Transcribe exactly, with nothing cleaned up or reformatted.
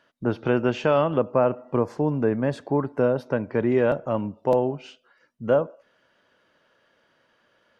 Després d'això, la part profunda i més curta es tancaria amb pous de